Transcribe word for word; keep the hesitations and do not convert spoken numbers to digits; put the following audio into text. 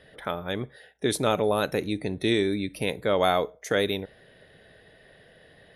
time. There's not a lot that you can do. You can't go out trading.